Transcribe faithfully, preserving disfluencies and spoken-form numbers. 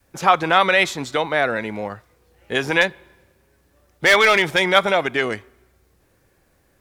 It's how denominations don't matter anymore, isn't it? Man, we don't even think nothing of it, do we?